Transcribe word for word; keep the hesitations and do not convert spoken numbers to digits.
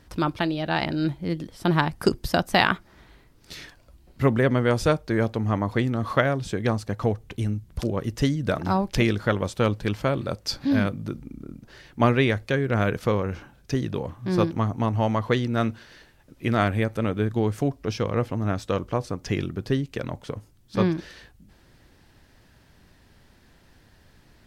man planerar en sån här kupp så att säga. Problemet vi har sett är ju att de här maskinerna skäls ju ganska kort in på i tiden ah, okay. till själva stöldtillfället. Mm. Eh, d- man rekar ju det här för tid då. Mm. Så att man, man har maskinen i närheten och det går fort att köra från den här stöldplatsen till butiken också. Så mm. att